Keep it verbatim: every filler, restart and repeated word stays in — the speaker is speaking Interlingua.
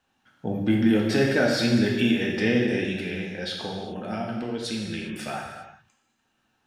Un bibliotheca sin le I E D E I G es como un arbore sin lympha.